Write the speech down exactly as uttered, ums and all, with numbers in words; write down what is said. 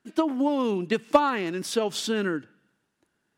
the wound, defiant and self-centered.